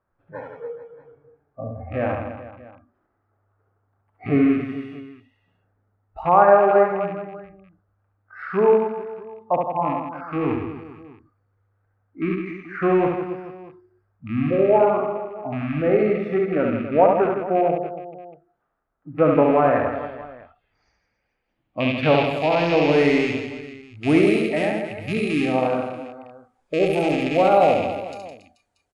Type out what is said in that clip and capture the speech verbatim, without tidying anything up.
of him. He's piling truth upon truth, each truth more amazing and wonderful than the last, until finally we and he are overwhelmed